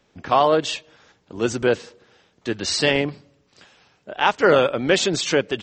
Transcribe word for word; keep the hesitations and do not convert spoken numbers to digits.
In college, Elizabeth did the same. After a, a missions trip that